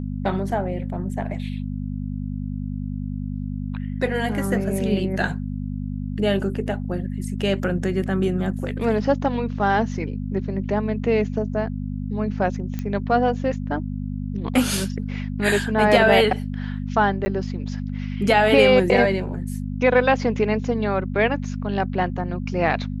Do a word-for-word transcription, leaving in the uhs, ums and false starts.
Vamos a ver, vamos a ver. Pero una que A esté ver. facilita, de algo que te acuerdes y que de pronto yo también me acuerdo. Bueno, esa está muy fácil. Definitivamente esta está muy fácil. Si no pasas esta, no, no sé. No eres una Ya verdadera ver, fan de los Simpson. ya ¿Qué, veremos, ya veremos. qué relación tiene el señor Burns con la planta nuclear?